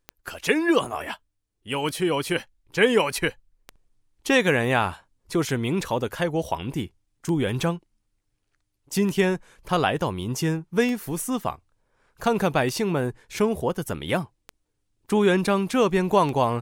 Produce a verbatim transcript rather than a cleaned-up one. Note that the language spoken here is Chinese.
可真热闹呀！有趣有趣，真有趣。这个人呀，就是明朝的开国皇帝朱元璋。今天他来到民间微服私访，看看百姓们生活的怎么样。朱元璋这边逛逛，